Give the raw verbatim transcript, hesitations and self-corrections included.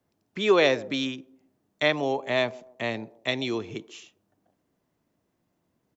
P O S B, M O F, and N U H.